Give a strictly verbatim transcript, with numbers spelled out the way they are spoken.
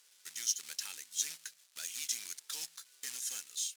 produced a metallic zinc by heating with coke in a furnace.